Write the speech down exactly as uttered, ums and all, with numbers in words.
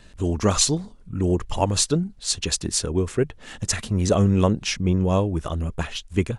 Lord Russell, Lord Palmerston, suggested Sir Wilfrid, attacking his own lunch meanwhile with unabashed vigour.